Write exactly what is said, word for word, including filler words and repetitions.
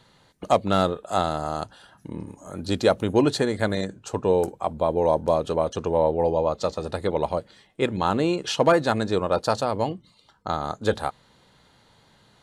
আপনার যেটি আপনি বলেছেন এখানে ছোট আব্বা বড় আব্বা বা ছোট বাবা বড় বাবা চাচা যেটাকে বলা হয়, এর মানে সবাই জানে যে ওনারা চাচা এবং জেঠা।